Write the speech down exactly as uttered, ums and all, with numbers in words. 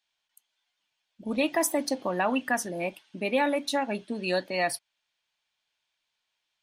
Gure ikastetxeko lau ikasleek bere aletxoa gehitu diote azpimarratu du.